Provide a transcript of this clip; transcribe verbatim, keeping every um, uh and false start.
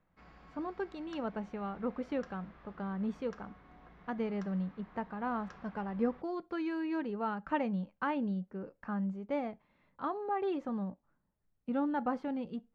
その時に私はろくしゅうかんとかにしゅうかんアデレードに行ったから、だから旅行というよりは彼に会いに行く感じで、あんまりそのいろんな場所に行っ